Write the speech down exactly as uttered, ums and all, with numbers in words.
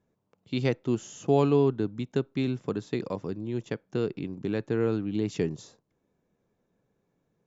he had to swallow the bitter pill for the sake of a new chapter in bilateral relations